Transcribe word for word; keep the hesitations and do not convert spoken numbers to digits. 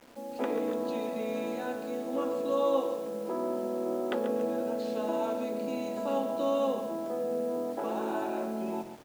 Quem diria que uma flor era a chave que faltou para abrir